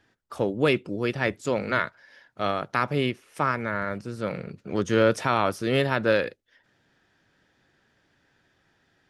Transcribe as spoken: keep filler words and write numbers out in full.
口味不会太重，那呃搭配饭啊这种，我觉得超好吃，因为它的